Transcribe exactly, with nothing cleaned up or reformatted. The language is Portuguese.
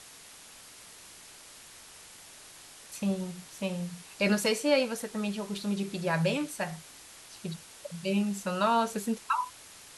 Sim, sim. Eu não sei se aí você também tinha o costume de pedir a benção. De pedir a benção. Nossa, eu sinto falta.